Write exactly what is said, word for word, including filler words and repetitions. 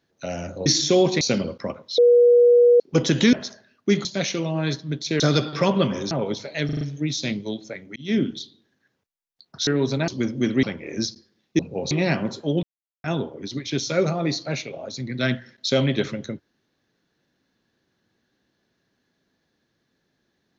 uh, or sorting similar products. But to do that, we've got specialized materials. So the problem is now is for every single thing we use. Materials and with with recycling is forcing out all alloys which are so highly specialized and contain so many different components.